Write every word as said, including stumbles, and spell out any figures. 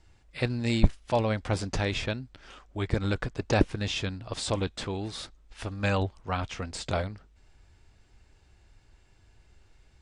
In the following presentation, we're going to look at the definition of solid tools for mill, router and stone.